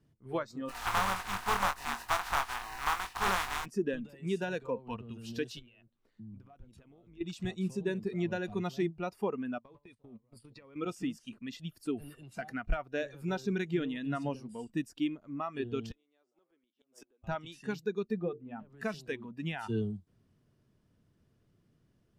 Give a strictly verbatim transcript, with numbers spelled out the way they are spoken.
Właśnie otrzymałem informację z Warszawy. Kolejny incydent niedaleko portu w Szczecinie. Dwa dni temu mieliśmy incydent niedaleko naszej platformy na Bałtyku z udziałem rosyjskich myśliwców. Tak naprawdę w naszym regionie na Morzu Bałtyckim mamy do czynienia z nowymi incydentami każdego tygodnia, każdego dnia.